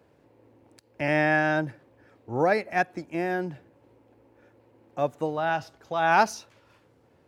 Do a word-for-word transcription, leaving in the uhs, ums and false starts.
And right at the end of the last class,